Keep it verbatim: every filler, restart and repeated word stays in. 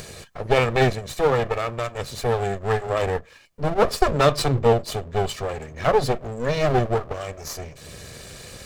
I've got an amazing story, but I'm not necessarily a great writer. What's the nuts and bolts of ghostwriting? How does it really work behind the scenes?